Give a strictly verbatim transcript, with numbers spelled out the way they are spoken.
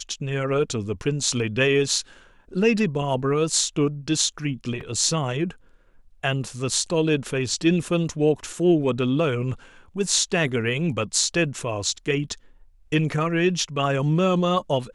nearer to the princely dais, Lady Barbara stood discreetly aside, and the stolid-faced infant walked forward alone, with staggering but steadfast gait, encouraged by a murmur of